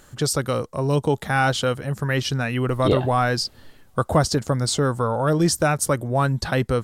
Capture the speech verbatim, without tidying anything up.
just like a, a local cache of information that you would have otherwise yeah. requested from the server, or at least that's like one type of